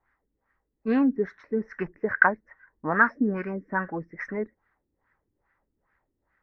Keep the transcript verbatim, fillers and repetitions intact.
Ийм зөрчлөөс гэтлэх гальж Мунаасан нэрийн санг үүсгэснээр